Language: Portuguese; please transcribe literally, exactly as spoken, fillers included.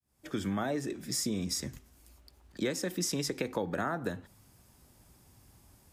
mais eficiência. E essa eficiência que é cobrada